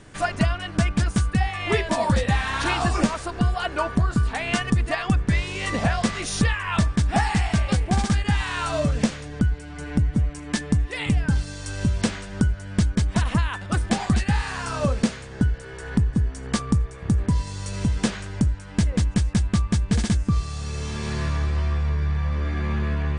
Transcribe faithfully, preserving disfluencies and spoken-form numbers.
Slide down and make the stand. We pour it out. Change is possible, I know firsthand. If you're down with being healthy, shout. Hey, let's pour it out. Yeah. Haha, let's pour it out.